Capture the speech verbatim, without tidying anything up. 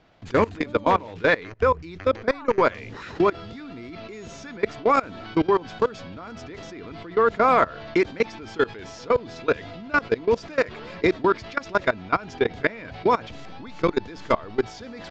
Don't leave them on all day. They'll eat the paint away. What you need is Simix One, the world's first non-stick sealant for your car. It makes the surface so slick, nothing will stick. It works just like a non-stick pan. Watch, we coated this car with Simix